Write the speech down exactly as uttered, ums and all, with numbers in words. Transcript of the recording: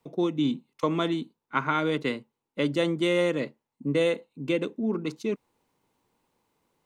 kuɗi to mali a hawete e janjere nde geɗe urde cer